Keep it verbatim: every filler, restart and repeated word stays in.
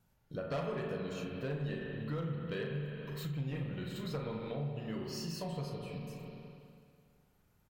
La parole est à Monsieur Daniel Goldberg, pour soutenir le sous-amendement numéro six cent soixante-huit.